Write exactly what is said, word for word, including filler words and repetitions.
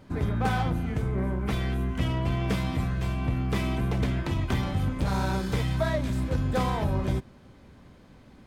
Think about you. Time to face the dawn.